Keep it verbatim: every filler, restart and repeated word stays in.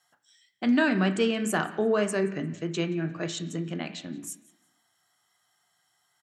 And no, my D Ms are always open for genuine questions and connections.